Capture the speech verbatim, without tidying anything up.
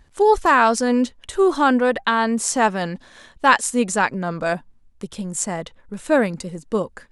four thousand two hundred and seven. That's the exact number, the king said, referring to his book.